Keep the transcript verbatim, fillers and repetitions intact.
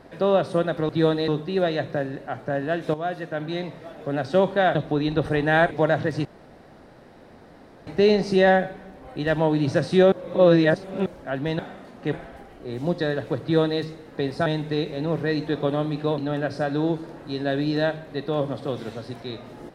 Toda zona productiva y hasta el, hasta el Alto Valle también con la soja, pudiendo frenar por la resistencia y la movilización, al menos que eh, muchas de las cuestiones pensamente en un rédito económico, no en la salud y en la vida de todos nosotros. Así que